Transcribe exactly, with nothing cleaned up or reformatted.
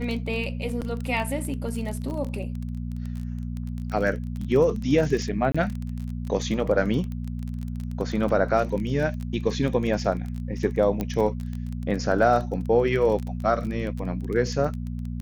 ¿Realmente eso es lo que haces y cocinas tú o qué? A ver, yo días de semana cocino para mí, cocino para cada comida y cocino comida sana. Es decir, que hago mucho ensaladas con pollo o con carne o con hamburguesa